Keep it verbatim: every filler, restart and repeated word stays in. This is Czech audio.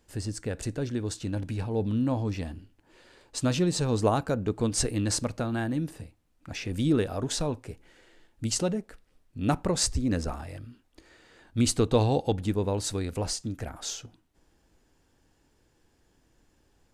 fyzické přitažlivosti nadbíhalo mnoho žen. Snažili se ho zlákat dokonce i nesmrtelné nymfy, naše víly a rusalky. Výsledek? Naprostý nezájem. Místo toho obdivoval svoji vlastní krásu.